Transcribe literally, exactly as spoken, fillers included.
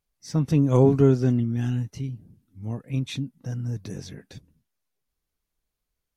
Something older than humanity, more ancient than the desert.